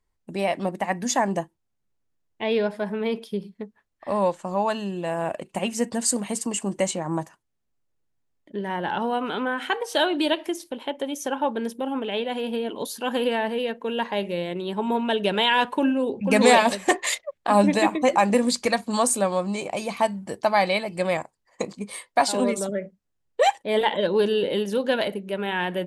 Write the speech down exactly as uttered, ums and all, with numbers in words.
بي- ما بتعدوش عن ده. ايوه فهماكي. اه، فهو ال- التعريف ذات نفسه بحسه مش منتشر عامة. لا لا، هو ما ما حدش قوي بيركز في الحتة دي الصراحة، وبالنسبة لهم العيلة هي هي الأسرة، هي هي كل حاجة يعني، هم هم الجماعة، كله كله الجماعة. واحد. عند... عندنا مشكلة في مصر لما بني أي حد تبع العيلة الجماعة. ما ينفعش اه نقول اسم. والله. إيه لا، والزوجة بقت الجماعة، ده